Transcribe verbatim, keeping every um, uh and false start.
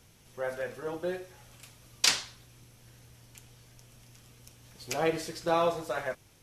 Grab that drill bit. It's ninety-six dollars since I have